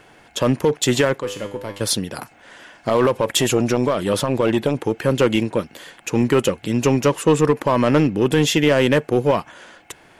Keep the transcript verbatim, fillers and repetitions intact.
전폭 지지할 것이라고 밝혔습니다. 아울러 법치 존중과 여성 권리 등 보편적 인권, 종교적, 인종적 소수를 포함하는 모든 시리아인의 보호와